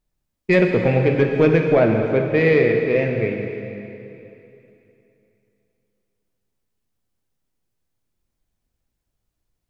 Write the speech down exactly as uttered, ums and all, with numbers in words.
Cierto, como que después de cuál, después de, de Endgame.